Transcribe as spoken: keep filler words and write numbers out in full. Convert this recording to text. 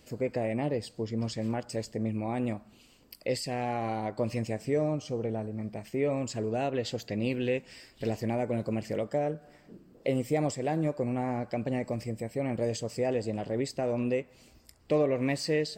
Zuqueca de Henares pusimos en marcha este mismo año esa concienciación sobre la alimentación saludable, sostenible, relacionada con el comercio local. Iniciamos el año con una campaña de concienciación en redes sociales y en la revista, donde todos los meses